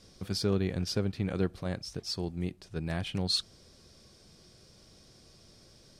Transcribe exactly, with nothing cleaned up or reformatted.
facility and seventeen other plants that sold meat to the national